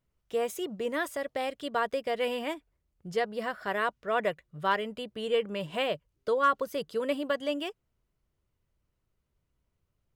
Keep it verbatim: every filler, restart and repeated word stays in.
कैसी बिना सर पैर की बातें कर रहे हैं? जब यह खराब प्रोडक्ट वारंटी पीरियड में है तो आप उसे क्यों नहीं बदलेंगे?